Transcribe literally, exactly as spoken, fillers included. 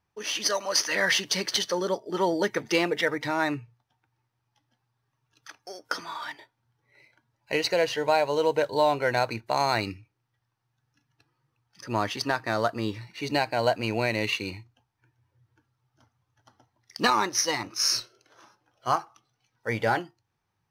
Oh, she's almost there. She takes just a little little lick of damage every time. Oh, come on. I just gotta survive a little bit longer and I'll be fine. Come on, she's not gonna let me she's not gonna let me win, is she? Nonsense! Huh? Are you done?